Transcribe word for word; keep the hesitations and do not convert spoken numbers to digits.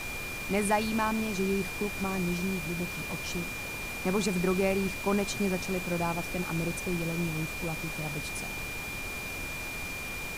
Nezajímá mě, že jejich kluk má něžný hluboký oči, nebo že v drogériích konečně začali prodávat ten americký jelení v kulatý krabičce.